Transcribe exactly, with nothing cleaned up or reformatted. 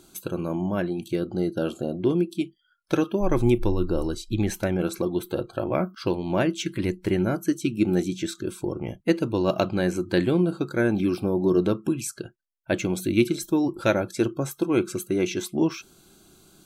сторонам маленькие одноэтажные домики, тротуаров не полагалось, и местами росла густая трава, шел мальчик лет тринадцати в гимназической форме. Это была одна из отдаленных окраин южного города Пыльска, о чем свидетельствовал характер построек, состоящий сплошь